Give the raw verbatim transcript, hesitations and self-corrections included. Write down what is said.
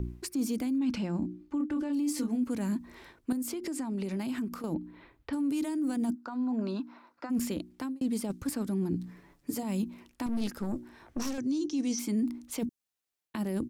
स्निजिदाइन मायथाइयाव पुर्तगालनि सुबुंफोरा मोनसे गोजाम लिरनाय हांखोआव थम्बिरान वनक्कम मुंनि गांसे तामिल बिजाब फोसावदोंमोन, जाय तामिलखौ भारतनि गिबिसिन सेब आरो